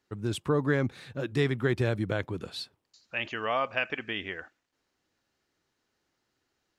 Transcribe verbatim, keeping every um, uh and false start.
of this program. Uh, David, great to have you back with us. Thank you, Rob. Happy to be here.